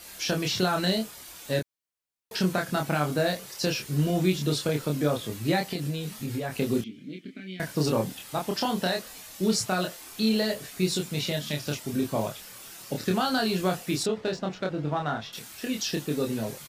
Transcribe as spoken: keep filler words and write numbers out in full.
przemyślany, o czym tak naprawdę chcesz mówić do swoich odbiorców, w jakie dni i w jakie godziny. No i pytanie, jak to zrobić? Na początek ustal, ile wpisów miesięcznie chcesz publikować. Optymalna liczba wpisów to jest na przykład dwanaście, czyli trzy tygodniowe.